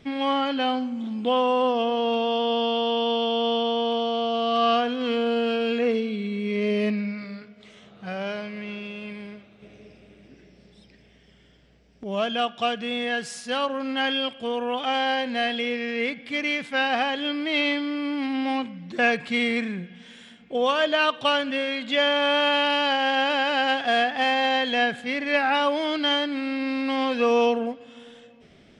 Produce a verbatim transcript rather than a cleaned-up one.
ولا الضالين آمين. ولقد يسرنا القرآن للذكر فهل من مدكر ولقد جاء آل فرعون النذر